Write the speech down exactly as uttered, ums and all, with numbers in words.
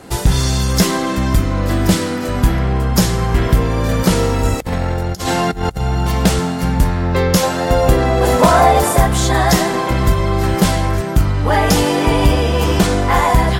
What exception waiting at